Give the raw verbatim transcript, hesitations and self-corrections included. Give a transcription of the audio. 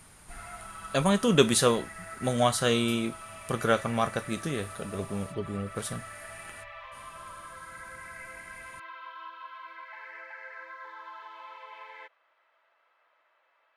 Emang itu udah bisa menguasai pergerakan market gitu ya ke dua puluh lima persen?